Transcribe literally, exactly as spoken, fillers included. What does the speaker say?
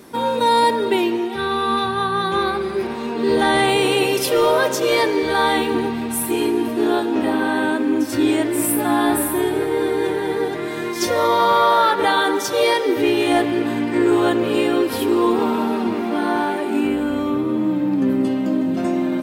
Ban bình an, lạy Chúa chiên lành, xin thương đàn chiên xa xứ, cho đàn chiên Việt luôn yêu Chúa.